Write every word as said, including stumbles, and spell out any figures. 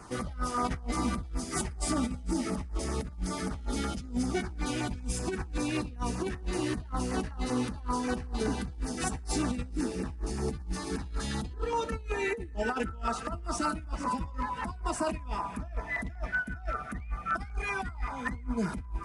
Las palmas arriba, por favor, palmas arriba.